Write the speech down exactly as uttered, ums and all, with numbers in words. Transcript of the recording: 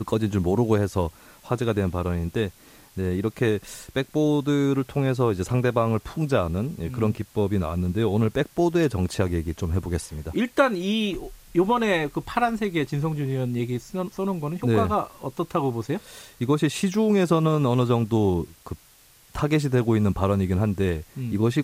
꺼진 줄 모르고 해서 화제가 된 발언인데, 네, 이렇게 백보드를 통해서 이제 상대방을 풍자하는 예, 그런 음. 기법이 나왔는데요. 오늘 백보드의 정치학 얘기 좀 해보겠습니다. 일단 이 요번에 그 파란색의 진성준 의원 얘기 써, 써놓은 거는 효과가 네. 어떻다고 보세요? 이것이 시중에서는 어느 정도 그 타겟이 되고 있는 발언이긴 한데 음. 이것이